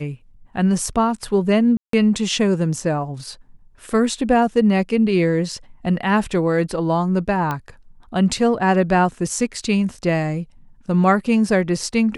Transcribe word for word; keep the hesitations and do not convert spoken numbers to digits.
and the spots will then begin to show themselves, first about the neck and ears, and afterwards along the back, until at about the sixteenth day the markings are distinct